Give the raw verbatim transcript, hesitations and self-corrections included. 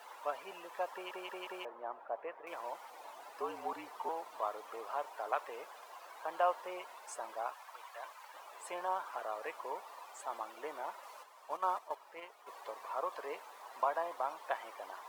ᱯᱟᱹᱦᱤᱞ ᱞᱮᱠᱟᱛᱮ ᱧᱟᱢ ᱠᱟᱛᱮᱫ ᱨᱮᱦᱚᱸ ᱫᱳᱭ ᱢᱩᱨᱤ ᱠᱚ ᱵᱟᱨᱩᱫ ᱵᱮᱣᱦᱟᱨ ᱛᱟᱞᱟᱛᱮ ᱠᱷᱟᱸᱰᱟᱣᱛᱮ ᱥᱟᱸᱜᱟ ᱢᱤᱫᱴᱟᱝ ᱥᱮᱬᱟ ᱦᱟᱨᱟᱣ ᱨᱮᱠᱚ ᱥᱟᱢᱟᱝ ᱞᱮᱱᱟ᱾ ᱚᱱᱟ ᱚᱠᱛᱮ ᱩᱛᱛᱚᱨ ᱵᱷᱟᱨᱚᱛ ᱨᱮ ᱵᱟᱰᱟᱭ ᱵᱟᱝ ᱛᱟᱦᱮᱸ ᱠᱟᱱᱟ᱾